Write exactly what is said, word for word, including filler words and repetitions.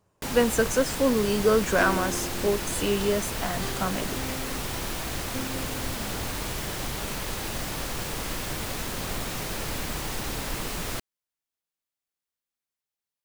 been successful legal dramas, both serious and comedy.